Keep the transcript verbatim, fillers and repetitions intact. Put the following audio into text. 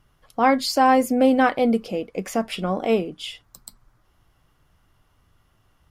Large size may not indicate exceptional age.